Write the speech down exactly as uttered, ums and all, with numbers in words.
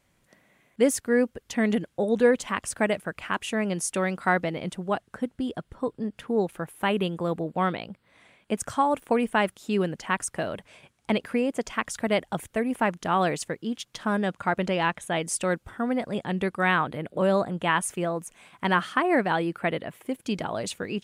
This group turned an older tax credit for capturing and storing carbon into what could be a potent tool for fighting global warming. It's called forty-five Q in the tax code, and it creates a tax credit of thirty-five dollars for each ton of carbon dioxide stored permanently underground in oil and gas fields, and a higher value credit of fifty dollars for each